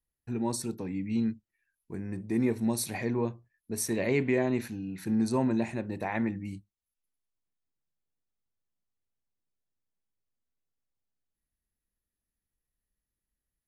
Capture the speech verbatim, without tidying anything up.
أهل مصر طيبين، وإن الدنيا في مصر حلوة، بس العيب يعني في ال- في النظام اللي احنا بنتعامل بيه.